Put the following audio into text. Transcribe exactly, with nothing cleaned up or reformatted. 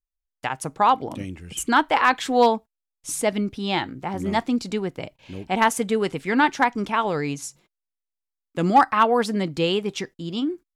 that's a problem. Dangerous. It's not the actual seven p.m. That has no. nothing to do with it. Nope. It has to do with if you're not tracking calories, the more hours in the day that you're eating,